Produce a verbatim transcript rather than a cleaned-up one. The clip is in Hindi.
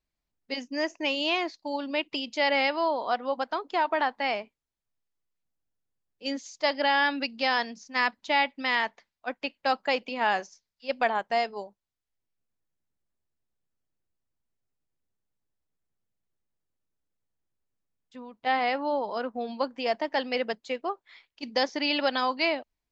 बिजनेस नहीं है, स्कूल में टीचर है वो। और वो बताऊं क्या पढ़ाता है? इंस्टाग्राम विज्ञान, स्नैपचैट मैथ और टिकटॉक का इतिहास, ये पढ़ाता है वो। झूठा है वो। और होमवर्क दिया था कल मेरे बच्चे को कि दस रील बनाओगे